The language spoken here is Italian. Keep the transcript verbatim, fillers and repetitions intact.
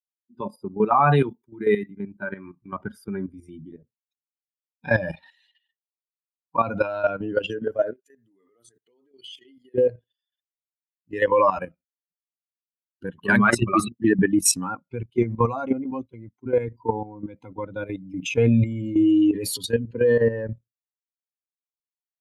Piuttosto volare oppure diventare m- una persona invisibile? Eh, guarda, mi piacerebbe fare tutte e due, però se proprio devo scegliere, direi volare. Perché Come anche mai se volare? invisibile è bellissima, eh, perché volare ogni volta che pure ecco, mi metto a guardare gli uccelli, resto sempre